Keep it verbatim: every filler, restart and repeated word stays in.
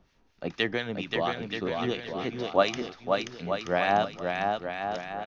Like they're gonna be, like, they're gonna be, they're gonna be hit twice, twice, and grab, grab, grab.